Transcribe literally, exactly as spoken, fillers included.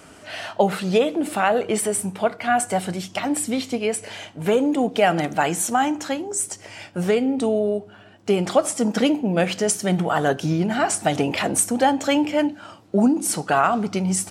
Auf jeden Fall ist es ein Podcast, der für dich ganz wichtig ist, wenn du gerne Weißwein trinkst, wenn du den trotzdem trinken möchtest, wenn du Allergien hast, weil den kannst du dann trinken und sogar mit den Historien